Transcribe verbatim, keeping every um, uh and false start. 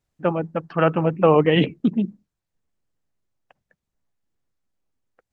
तो मतलब थोड़ा तो मतलब हो गई।